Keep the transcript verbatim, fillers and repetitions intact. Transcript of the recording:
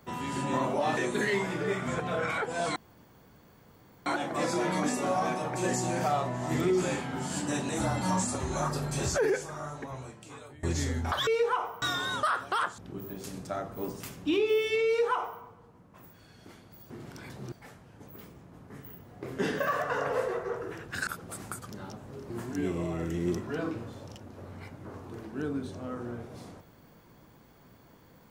We're fishing tacos. Yeehaw! Real artists, the realest, the realest artists.